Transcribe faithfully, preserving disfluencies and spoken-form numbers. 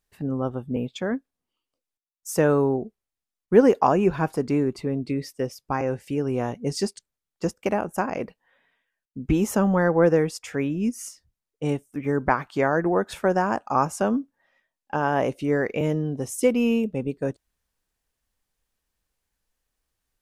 and the love of nature. So really all you have to do to induce this biophilia is just, just get outside. Be somewhere where there's trees. If your backyard works for that, awesome. Uh, if you're in the city, maybe go